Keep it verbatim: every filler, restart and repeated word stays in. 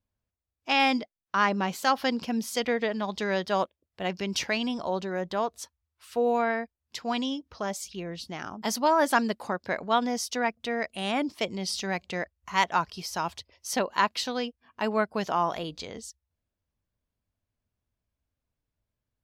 And I myself am considered an older adult, but I've been training older adults for twenty plus years now, as well as I'm the corporate wellness director and fitness director at OcuSoft. So actually, I work with all ages.